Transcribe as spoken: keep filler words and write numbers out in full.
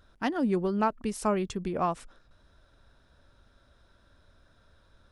I know you will not be sorry to be off.